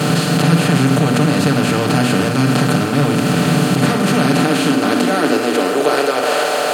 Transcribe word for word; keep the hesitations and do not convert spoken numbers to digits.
他确实过终点线的时候，他首先他他可能没有，你看不出来他是拿第二的那种。如果按照